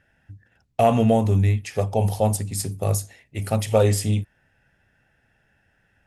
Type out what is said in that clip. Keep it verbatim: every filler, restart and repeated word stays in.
À un moment donné, tu vas comprendre ce qui se passe. Et quand tu vas essayer